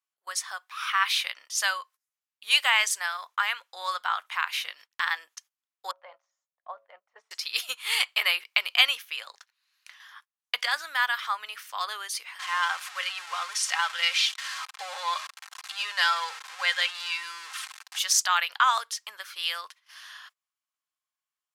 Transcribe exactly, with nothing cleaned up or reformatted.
was her passion. So you guys know I am all about passion and authentic authenticity in a in any field. It doesn't matter how many followers you have, whether you're well established or, you know, whether you're just starting out in the field.